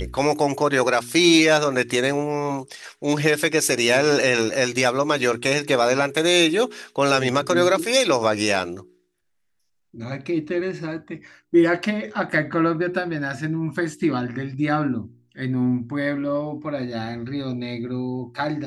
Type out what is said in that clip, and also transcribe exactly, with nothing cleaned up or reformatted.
como con coreografías, donde tienen un, un jefe que sería el, el, el diablo mayor, que es el que va delante de ellos, con la misma Ujú. coreografía y los va guiando. Ay, qué interesante. Mira que acá en Colombia también hacen un festival del diablo en un pueblo por allá en Río Negro, Caldas.